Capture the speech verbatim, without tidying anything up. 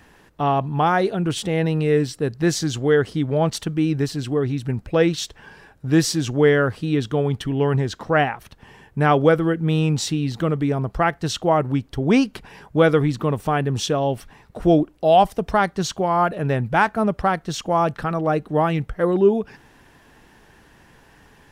Uh, my understanding is that this is where he wants to be. This is where he's been placed. This is where he is going to learn his craft. Now, whether it means he's going to be on the practice squad week to week, whether he's going to find himself, quote, off the practice squad and then back on the practice squad, kind of like Ryan Perrilloux.